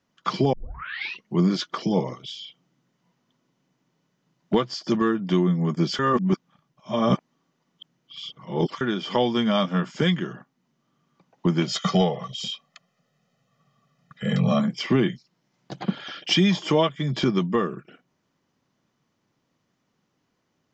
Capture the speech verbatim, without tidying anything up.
claw with his claws. What's the bird doing with his hair? Uh, so the bird is holding on her finger with its claws. Okay, line three. She's talking to the bird.